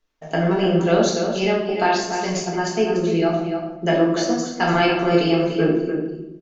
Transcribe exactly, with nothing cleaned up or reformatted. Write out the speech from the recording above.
tan melindrós era ocupar-se sense massa il·lusió de luxes que mai podríem fruir.